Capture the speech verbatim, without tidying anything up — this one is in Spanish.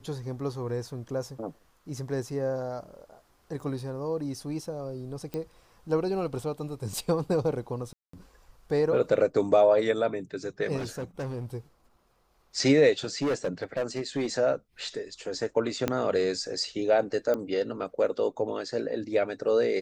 muchos ejemplos sobre eso en clase. Ah. Y siempre decía el colisionador y Suiza y no sé qué. La verdad yo no le prestaba tanta atención, debo de reconocer. Pero, Pero te retumbaba ahí en la mente ese tema. Exactamente. Sí, de hecho sí, está entre Francia y Suiza. De hecho ese colisionador es, es gigante también, no me acuerdo cómo es el, el diámetro de